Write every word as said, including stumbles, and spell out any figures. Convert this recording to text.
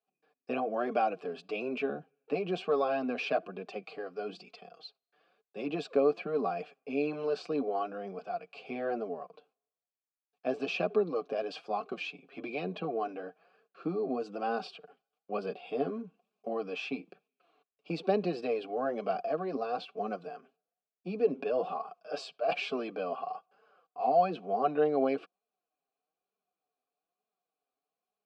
They don't worry about if there's danger. They just rely on their shepherd to take care of those details. They just go through life aimlessly wandering without a care in the world. As the shepherd looked at his flock of sheep, he began to wonder who was the master. Was it him or the sheep? He spent his days worrying about every last one of them. Even Bilhah, especially Bilhah, always wandering away from